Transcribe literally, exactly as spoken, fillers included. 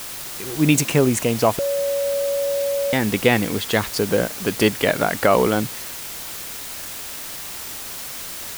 we need to kill these games off. And again, it was Jata that, that did get that goal, and